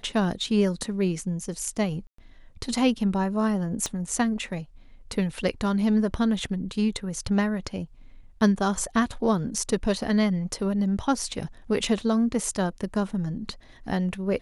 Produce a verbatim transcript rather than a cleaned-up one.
Church yield to reasons of state, to take him by violence from the sanctuary, to inflict on him the punishment due to his temerity, and thus at once to put an end to an imposture which had long disturbed the government, and which